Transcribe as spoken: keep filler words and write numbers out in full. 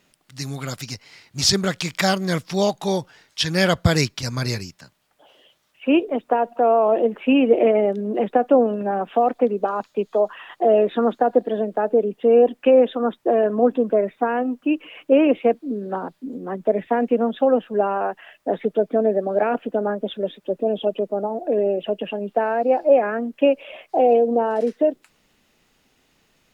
demografiche. Mi sembra che carne al fuoco ce n'era parecchia, Maria Rita. Sì, è stato, sì, è stato un forte dibattito, eh, sono state presentate ricerche, sono eh, molto interessanti e si è, ma, ma interessanti non solo sulla la situazione demografica ma anche sulla situazione socio-econom- eh, sociosanitaria e anche eh, una ricerca